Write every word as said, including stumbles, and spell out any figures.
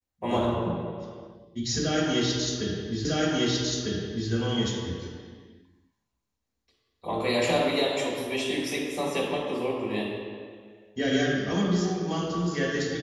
Ama İkisi de aynı yaş işte. Bizde de aynı yaş işte. Bizden on yaş büyük. kanka Yaşar bir gelmiş otuz beşte yüksek lisans yapmak da zordur ya. Ya yani ama bizim mantığımız yerleşmek